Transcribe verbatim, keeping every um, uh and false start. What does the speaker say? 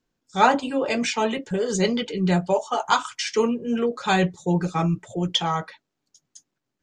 Radio Emscher-Lippe sendet in der Woche acht Stunden Lokalprogramm pro Tag.